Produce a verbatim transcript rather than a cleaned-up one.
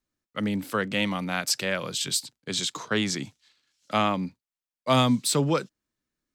I mean, for a game on that scale, it's just it's just crazy. Um, um, so what